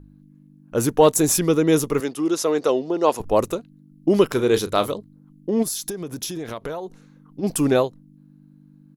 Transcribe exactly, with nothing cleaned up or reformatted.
As hipóteses em cima da mesa para a aventura são então uma nova porta, uma cadeira ejetável, um sistema de descida em rapel, um túnel